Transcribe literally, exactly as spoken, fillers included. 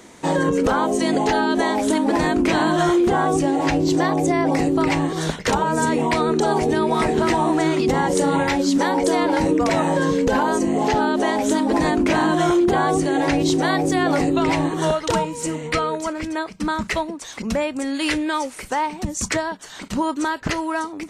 Lost in the club and sleeping in the club. Lost your reach my telephone. Call all you want, but there's no one home. And you lost your reach my telephone. Lost in the club and sleeping in the club. Lost your reach my telephone. For the ways you blow when I know my phone will make me leave no faster. Put my coat on,